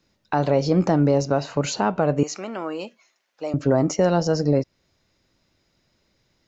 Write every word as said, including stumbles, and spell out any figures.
El règim també es va esforçar per disminuir la influència de les esglésies.